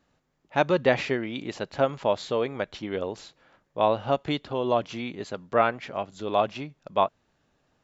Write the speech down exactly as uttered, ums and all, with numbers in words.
Haberdashery is a term for sewing materials, while herpetology is a branch of zoology about